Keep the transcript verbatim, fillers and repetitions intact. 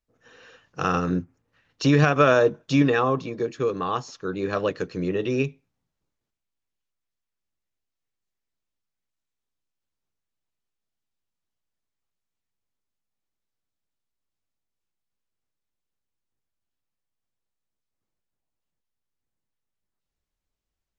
Um, do you have a, do you now, do you go to a mosque or do you have like a community?